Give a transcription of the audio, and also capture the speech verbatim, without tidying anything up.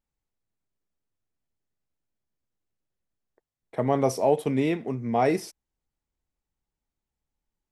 Kann man das Auto nehmen und meist